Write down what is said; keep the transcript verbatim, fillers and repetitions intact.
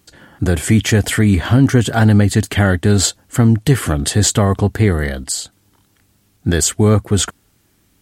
that feature three hundred animated characters from different historical periods. This work was